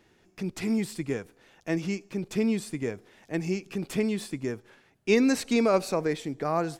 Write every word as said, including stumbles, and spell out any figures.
continues to give, and he continues to give, and he continues to give. In the schema of salvation, God is